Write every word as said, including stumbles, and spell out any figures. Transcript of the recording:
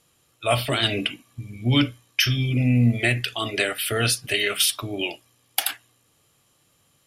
Laffer and Wootton met on their first day of school.